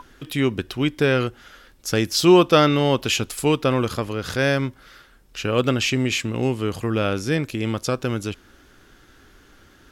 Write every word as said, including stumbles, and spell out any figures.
ביוטיוב, בטוויטר, צייצו אותנו, תשתפו אותנו לחבריכם, כשעוד אנשים ישמעו ויוכלו להאזין, כי אם מצאתם את זה...